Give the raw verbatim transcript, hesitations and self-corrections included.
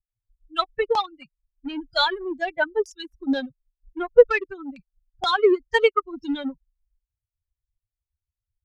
నొప్పిగా ఉంది. నేను కాలు మీద డంబెల్స్ వేసుకున్నాను. నొప్పి పడుతోంది. కాలు ఎత్తలేకపోతున్నాను.